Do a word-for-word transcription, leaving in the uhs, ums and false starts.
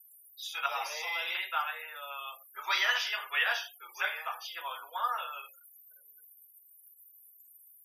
se barrer, barrer euh, le voyage, le voyage, le voyage, partir loin. Euh,